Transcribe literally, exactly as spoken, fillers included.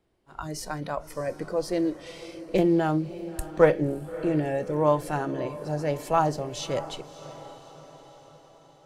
I signed up for it because in in um, Britain, you know, the royal family, as I say, flies on shit.